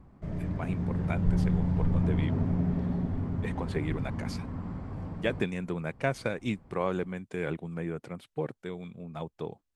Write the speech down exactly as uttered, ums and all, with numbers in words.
Es más importante, según por donde vivo, es conseguir una casa. Ya teniendo una casa y probablemente algún medio de transporte, un, un auto